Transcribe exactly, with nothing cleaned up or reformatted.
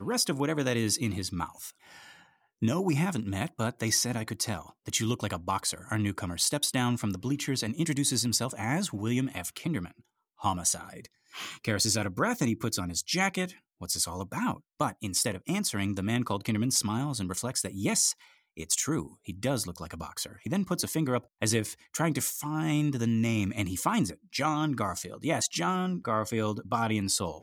the rest of whatever that is in his mouth. No, we haven't met, but they said I could tell that you look like a boxer. Our newcomer steps down from the bleachers and introduces himself as William F. Kinderman. Homicide. Karras is out of breath and he puts on his jacket. What's this all about? But instead of answering, the man called Kinderman smiles and reflects that yes, it's true. He does look like a boxer. He then puts a finger up as if trying to find the name, and he finds it. John Garfield. Yes, John Garfield, body and soul.